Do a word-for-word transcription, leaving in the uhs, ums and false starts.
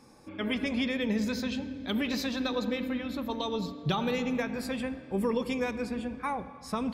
Everything he did in his decision, every decision that was made for Yusuf, Allah was dominating that decision, overlooking that decision. How? Sometimes